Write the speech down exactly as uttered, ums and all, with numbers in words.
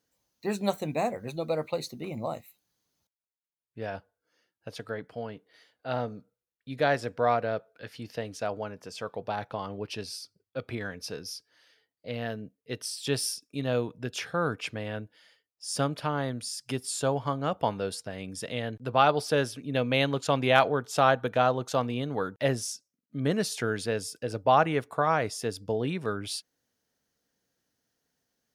there's nothing better. There's no better place to be in life. Yeah, that's a great point. Um, you guys have brought up a few things I wanted to circle back on, which is appearances. And it's just, you know, the church, man, sometimes gets so hung up on those things. And the Bible says, you know, man looks on the outward side, but God looks on the inward. As ministers, as as a body of Christ, as believers,